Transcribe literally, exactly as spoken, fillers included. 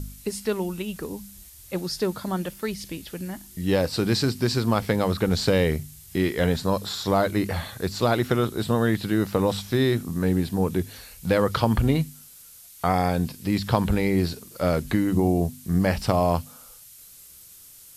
it's still all legal. It will still come under free speech, wouldn't it? Yeah. So this is this is my thing. I was going to say, it, and it's not slightly. It's slightly. It's not really to do with philosophy. Maybe it's more to. They're a company, and these companies, uh, Google, Meta,